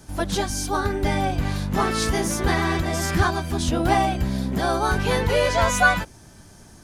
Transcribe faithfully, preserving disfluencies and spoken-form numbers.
For just one day, watch this man, this colorful charade. No one can be just like